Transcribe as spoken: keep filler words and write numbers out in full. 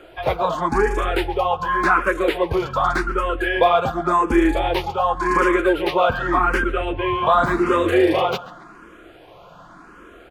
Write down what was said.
Так должно быть, да, так должно быть. Барыгу долбить, барыга должен платить, барыгу долбить.